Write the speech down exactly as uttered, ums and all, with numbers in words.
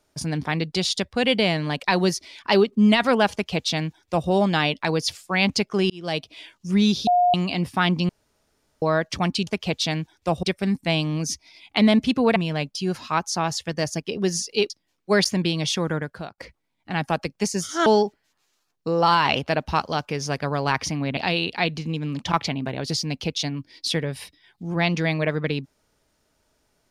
and then find a dish to put it in. Like I was, I would never left the kitchen the whole night. I was frantically like reheating and finding or twenty to the kitchen, the whole different things. And then people would ask me like, do you have hot sauce for this? Like it was it worse than being a short order cook. And I thought that this is a whole lie that a potluck is like a relaxing way to, I, I didn't even talk to anybody. I was just in the kitchen sort of rendering what everybody